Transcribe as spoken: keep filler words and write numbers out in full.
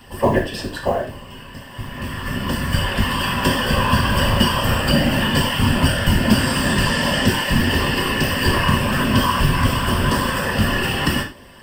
Don't forget to subscribe.